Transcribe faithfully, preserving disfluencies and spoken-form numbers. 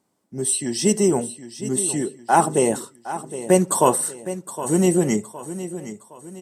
Monsieur Gédéon, Monsieur Harbert, Pencroff, venez, venez, venez, venez.